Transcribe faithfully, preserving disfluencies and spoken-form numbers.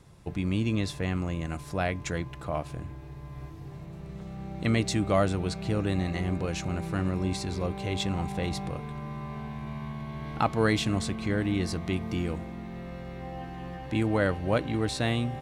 will be meeting his family in a flag-draped coffin. Inmate two Garza was killed in an ambush when a friend released his location on Facebook. Operational security is a big deal. Be aware of what you are saying